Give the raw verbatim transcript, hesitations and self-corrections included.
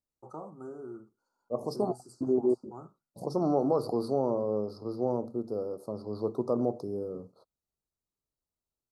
cas, mais euh, Bah, c'est franchement, c'est ce que je le- pense. Ouais. franchement moi, moi, je rejoins, euh, je rejoins un peu, ta- enfin, je rejoins totalement tes, euh,